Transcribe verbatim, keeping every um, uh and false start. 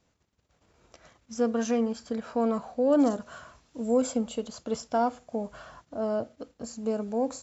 изображение с телефона хонор восемь через приставку sberbox